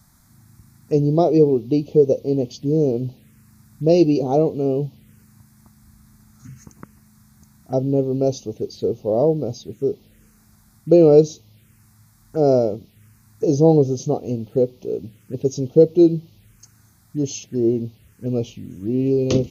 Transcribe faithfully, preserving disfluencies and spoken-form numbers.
And you might be able to decode that N X gun. Maybe, I don't know. I've never messed with it so far. I'll mess with it. But anyways, uh, as long as it's not encrypted. If it's encrypted, you're screwed unless you really know